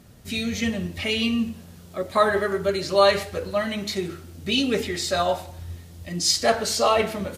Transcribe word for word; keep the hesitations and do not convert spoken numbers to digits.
Confusion and pain are part of everybody's life, but learning to be with yourself and step aside from it